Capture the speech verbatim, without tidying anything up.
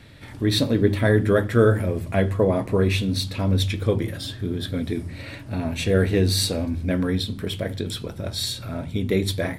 Recently retired Director of iPro Operations, Thomas Jacobius, who is going to uh, share his um, memories and perspectives with us. Uh, he dates back